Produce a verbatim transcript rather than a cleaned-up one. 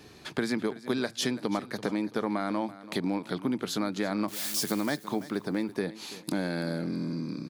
Per esempio, quell'accento marcatamente romano che, mo- che alcuni personaggi hanno, secondo me è completamente ehm,